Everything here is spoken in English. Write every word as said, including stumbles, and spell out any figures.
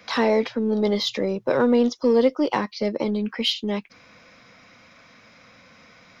retired from the ministry, but remains politically active and in Christian activity.